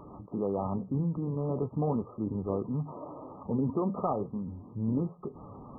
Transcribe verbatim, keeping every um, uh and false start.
siebziger Jahren in die Nähe des Mondes fliegen sollten, um ihn zu umkreisen, nicht